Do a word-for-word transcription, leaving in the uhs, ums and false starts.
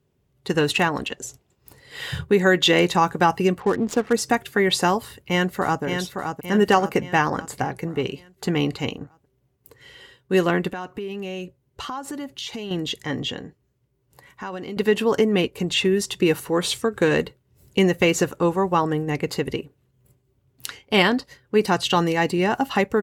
to those challenges. We heard Jay talk about the importance of respect for yourself and for others, and, for others, and the delicate and balance that can be to maintain. We learned about being a positive change engine, how an individual inmate can choose to be a force for good in the face of overwhelming negativity. And we touched on the idea of hyper